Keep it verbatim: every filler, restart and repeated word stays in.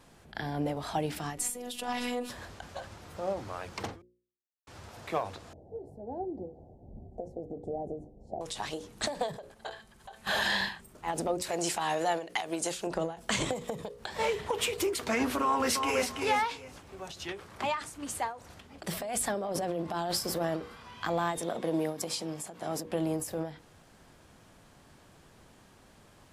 Um, they were horrified to see us driving. Oh my God. We're surrounded. This was the dreaded shell tray. I had about twenty-five of them in every different colour. Hey, what do you think's paying for all this gear? Yeah. Who asked you? I asked myself. The first time I was ever embarrassed was when I lied a little bit in my audition and said that I was a brilliant swimmer.